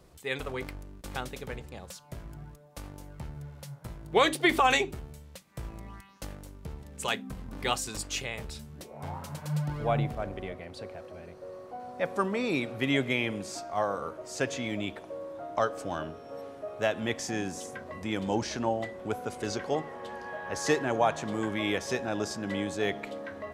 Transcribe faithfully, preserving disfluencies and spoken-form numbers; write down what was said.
It's the end of the week. Can't think of anything else. Won't it be funny? It's like Gus's chant. Why do you find video games so captivating? Yeah, for me, video games are such a unique art form that mixes the emotional with the physical. I sit and I watch a movie, I sit and I listen to music,